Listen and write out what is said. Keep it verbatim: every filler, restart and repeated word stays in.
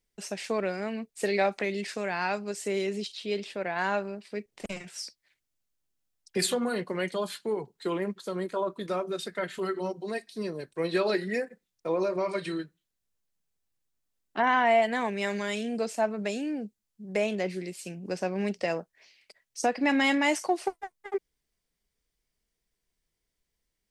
só chorando. Você ligava pra ele, ele chorava. Você existia, ele chorava. Foi tenso. E sua mãe, como é que ela ficou? Porque eu lembro também que ela cuidava dessa cachorra igual uma bonequinha, né? Pra onde ela ia, ela levava a Julie. Ah, é, não, minha mãe gostava bem, bem da Júlia, sim, gostava muito dela. Só que minha mãe é mais confortável